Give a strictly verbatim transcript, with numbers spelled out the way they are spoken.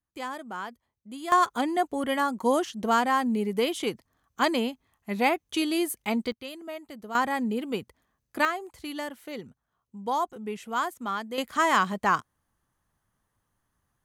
ત્યારબાદ દિયા અન્નપૂર્ણા ઘોષ દ્વારા નિર્દેશિત અને રેડ ચિલીઝ એન્ટરટેઈનમેન્ટ દ્વારા નિર્મિત ક્રાઈમ થ્રિલર ફિલ્મ બોબ બિશ્વાસમાં દેખાયા હતા.